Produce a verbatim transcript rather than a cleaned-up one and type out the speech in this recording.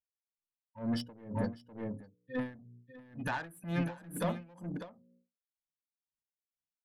هو مش طبيعي هو بجد. مش طبيعي بجد. آآ آآ أنت عارف مين المخرج بتاعه؟